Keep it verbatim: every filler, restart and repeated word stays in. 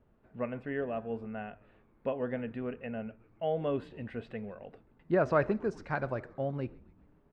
running through your levels and that, but we're going to do it in an almost interesting world. Yeah, so I think this kind of like only